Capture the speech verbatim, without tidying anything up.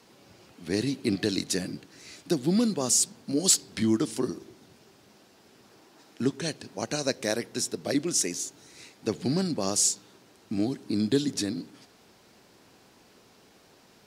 very intelligent. The woman was most beautiful. Look at what are the characters the Bible says. The woman was more intelligent,